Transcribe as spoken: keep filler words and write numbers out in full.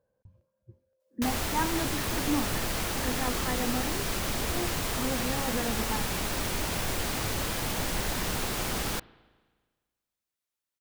М'ясцям не підступно, сказав Харя Марин і глузливо зареготав.